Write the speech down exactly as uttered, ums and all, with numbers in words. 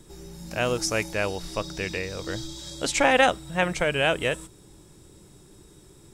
That looks like that will fuck their day over. Let's try it out. I haven't tried it out yet.